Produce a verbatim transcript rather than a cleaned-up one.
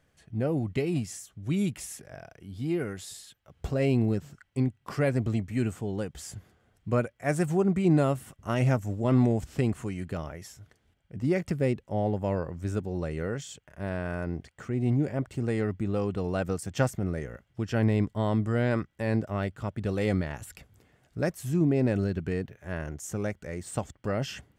no, days, weeks, uh, years playing with incredibly beautiful lips. But as if it wouldn't be enough, I have one more thing for you guys. Deactivate all of our visible layers and create a new empty layer below the levels adjustment layer, which I name Ombre, and I copy the layer mask. Let's zoom in a little bit and select a soft brush